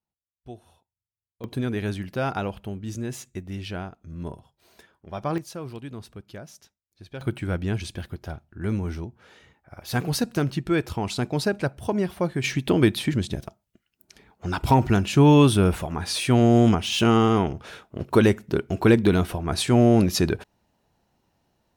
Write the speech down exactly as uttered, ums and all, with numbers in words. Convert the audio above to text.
pour obtenir des résultats, alors ton business est déjà mort. On va parler de ça aujourd'hui dans ce podcast. J'espère que tu vas bien, j'espère que tu as le mojo. Euh, c'est un concept un petit peu étrange. C'est un concept, la première fois que je suis tombé dessus, je me suis dit, attends, on apprend plein de choses, euh, formation, machin, on, on collecte, de, on collecte de l'information, on essaie de...